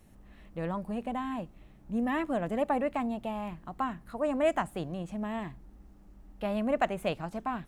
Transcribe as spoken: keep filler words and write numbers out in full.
เดี๋ยวลองคุยให้ก็ได้ดีมากเผื่อเราจะได้ไปด้วยกันไงแกเอาป่ะเขาก็ยังไม่ได้ตัดสินนี่ใช่ไหมแกยังไม่ได้ปฏิเสธเขาใช่ป่ะ